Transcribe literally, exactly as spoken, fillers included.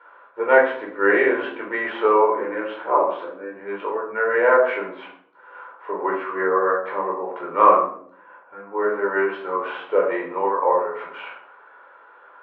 The next degree is to be so in his house and in his ordinary actions, for which we are accountable to none, and where there is no study nor artifice.